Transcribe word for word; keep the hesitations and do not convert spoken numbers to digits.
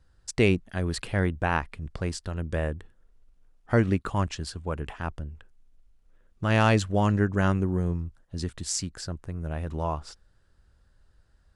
state, I was carried back and placed on a bed, hardly conscious of what had happened. My eyes wandered round the room as if to seek something that I had lost.